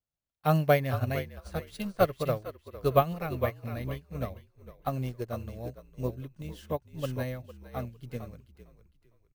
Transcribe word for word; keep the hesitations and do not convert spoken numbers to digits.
आं बायनो हानाय साबसिन तारफोराव गोबां रां बाहायखांनायनि उनाव आंनि गोदान न'आव मोब्लिबनि शक मोननायाव आं गिदोंमोन।